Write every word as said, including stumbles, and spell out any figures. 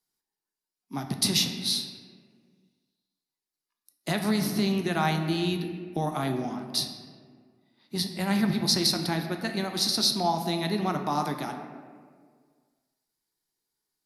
my petitions, everything that I need or I want. And I hear people say sometimes, but that, you know, it was just a small thing. I didn't want to bother God.